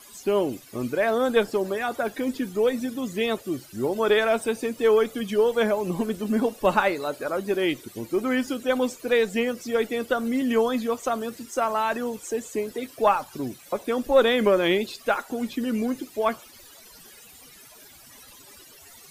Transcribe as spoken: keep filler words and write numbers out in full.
são André Anderson, meio atacante, dois mil e duzentos. João Moreira, sessenta e oito de over, é o nome do meu pai, lateral direito. Com tudo isso, temos trezentos e oitenta milhões de orçamento de salário, sessenta e quatro. Só que tem um porém, mano, a gente tá com um time muito forte.